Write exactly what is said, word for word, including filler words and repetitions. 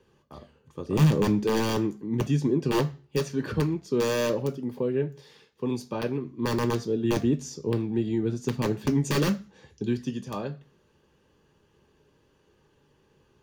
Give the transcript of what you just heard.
Ja, und ähm, mit diesem Intro herzlich willkommen zur heutigen Folge von uns beiden. Mein Name ist Leo Beetz und mir gegenüber sitzt der Fabian Finkenzeller, natürlich digital.